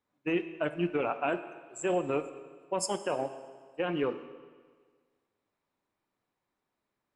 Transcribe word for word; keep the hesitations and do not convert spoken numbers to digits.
D avenue de la Halte, zéro neuf, trois cent quarante, Verniolle.